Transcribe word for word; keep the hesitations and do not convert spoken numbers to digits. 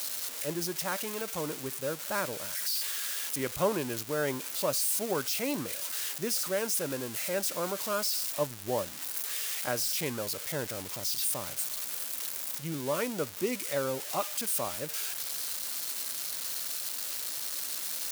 and is attacking an opponent with their battle axe. The opponent is wearing plus four chainmail. This grants them an enhanced armor class of one, as chainmail's apparent armor class is five. You line the big arrow up to five,